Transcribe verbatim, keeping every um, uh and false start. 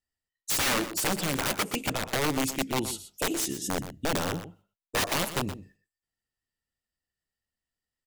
So sometimes I can think about all these people's faces, and, you know, they're often